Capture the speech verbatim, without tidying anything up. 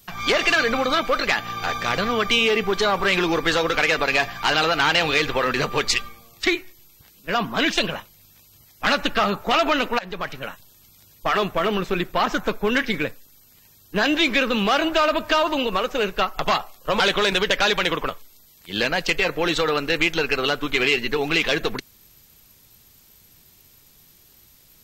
ஏற்கனவே ரெண்டு மூணு தடவை போட்டிருக்கேன். கடன் வட்டி ஏறி போச்சு, அப்புறம் எங்களுக்கு ஒரு பைசா கூட கிடைக்காது பாருங்க. அதனாலதான் நானே உங்க கையெழுத்து போட வேண்டியதா போச்சு. மனுஷங்களா பணத்துக்காக கொலை பண்ண கூட அஞ்ச மாட்டீங்களா? பணம் பணம்னு சொல்லி பாசத்தை கொண்டுட்டீங்களே, நன்றிங்கிறது மருந்து அளவுக்காவது உங்க மனசுல இருக்கா? அப்பா ரொம்ப நாளைக்குள்ள இந்த வீட்டை காலி பண்ணி கொடுக்கணும். இல்லன்னா செட்டியார் போலீஸோட வந்து வீட்டுல இருக்கிறதெல்லாம் தூக்கி வெளியேறிட்டு உங்களையும் கழுத்த